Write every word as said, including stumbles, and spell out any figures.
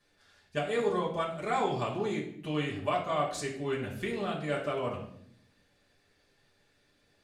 Ja Euroopan rauha lujittui vakaaksi kuin Finlandia-talon